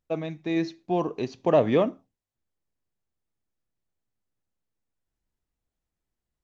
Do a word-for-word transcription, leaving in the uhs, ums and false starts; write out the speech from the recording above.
Exactamente es por, es por avión.